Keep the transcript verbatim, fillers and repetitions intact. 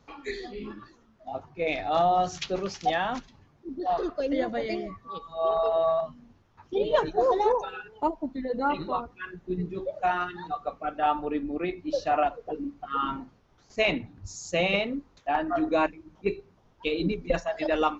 Oke, okay, uh, seterusnya. Betul kok ini apa ya? Ini aku. Aku tidak dapat. Aku akan tunjukkan kepada murid-murid isyarat tentang sen, sen dan juga ringgit. Oke, ini biasa di dalam